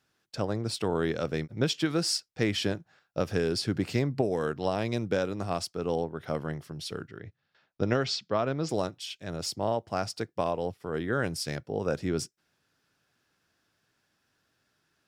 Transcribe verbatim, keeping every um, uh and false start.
telling the story of a mischievous patient of his who became bored lying in bed in the hospital recovering from surgery. The nurse brought him his lunch and a small plastic bottle for a urine sample that he was